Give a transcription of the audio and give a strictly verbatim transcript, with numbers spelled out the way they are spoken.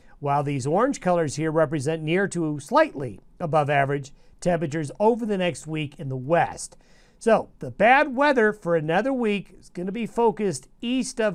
While these orange colors here represent near to slightly above average temperatures over the next week in the west. So the bad weather for another week is going to be focused east of